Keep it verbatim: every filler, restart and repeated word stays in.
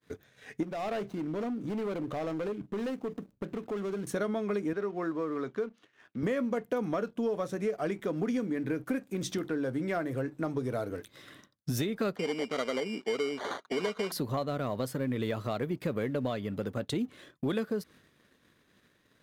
இந்த ஆராய்ச்சியின் மூலம் இனிவரும் காலங்களில் பிள்ளை பெற்றுக்கொள்வதில் சிரமங்களை எதிர்கொள்பவர்களுக்கு மேம்பட்ட மருத்துவ வசதியை அளிக்க முடியும் என்று கிரிக் இன்ஸ்டிடியூட்டில் உள்ள விஞ்ஞானிகள் நம்புகிறார்கள். ஜீகா கிருமி பரவலை ஒரு உலக சுகாதார அவசர நிலையாக அறிவிக்க வேண்டுமா என்பது பற்றி உலக